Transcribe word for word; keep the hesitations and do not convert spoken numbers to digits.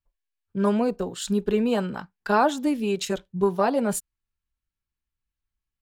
Но мы-то уж непременно каждый вечер бывали на